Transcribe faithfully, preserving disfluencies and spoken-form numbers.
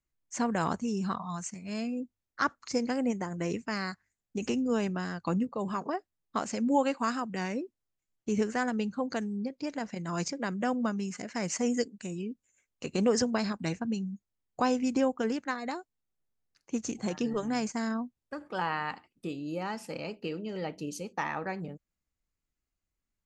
Sau đó thì họ sẽ up trên các cái nền tảng đấy, và những cái người mà có nhu cầu học á, họ sẽ mua cái khóa học đấy. Thì thực ra là mình không cần nhất thiết là phải nói trước đám đông, mà mình sẽ phải xây dựng cái cái cái nội dung bài học đấy và mình quay video clip lại đó. Thì chị thấy cái hướng À, này sao? tức là chị á, sẽ kiểu như là chị sẽ tạo ra những